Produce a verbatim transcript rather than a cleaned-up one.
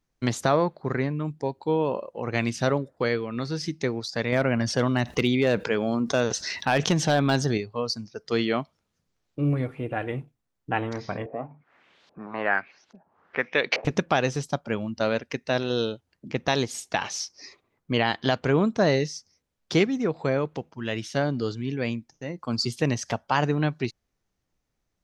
Me estaba ocurriendo un poco organizar un juego. No sé si te gustaría organizar una trivia de preguntas. A ver quién sabe más de videojuegos entre tú y yo. Muy ok, dale. Dale, me parece. Mira, ¿qué te, qué te parece esta pregunta? A ver, ¿qué tal, qué tal estás? Mira, la pregunta es, ¿qué videojuego popularizado en dos mil veinte consiste en escapar de una prisión